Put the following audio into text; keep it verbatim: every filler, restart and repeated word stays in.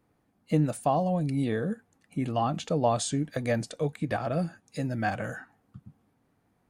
In the following year, he launched a lawsuit against Okidata in the matter.